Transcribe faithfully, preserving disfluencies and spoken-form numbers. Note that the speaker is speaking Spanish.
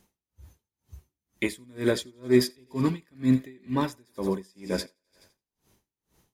Es una de las ciudades económicamente más desfavorecidas.